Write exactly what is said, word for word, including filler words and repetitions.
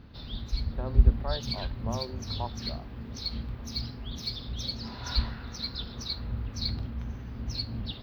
Tell me the price of Maui Kofta.